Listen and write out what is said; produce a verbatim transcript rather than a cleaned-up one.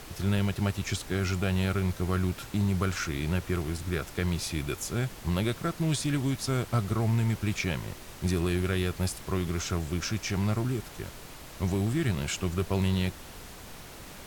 Длительное математическое ожидание рынка валют и небольшие, на первый взгляд, комиссии ДЦ многократно усиливаются огромными плечами, делая вероятность проигрыша выше, чем на рулетке. Вы уверены, что в дополнение